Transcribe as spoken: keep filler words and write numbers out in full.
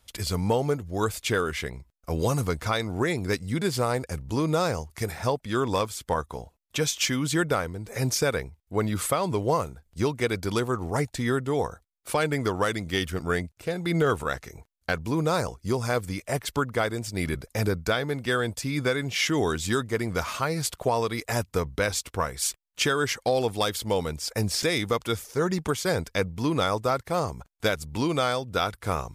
is a moment worth cherishing. A one-of-a-kind ring that you design at Blue Nile can help your love sparkle. Just choose your diamond and setting. When you've found the one, you'll get it delivered right to your door. Finding the right engagement ring can be nerve-wracking. At Blue Nile, you'll have the expert guidance needed and a diamond guarantee that ensures you're getting the highest quality at the best price. Cherish all of life's moments and save up to thirty percent at Blue Nile dot com. That's Blue Nile dot com.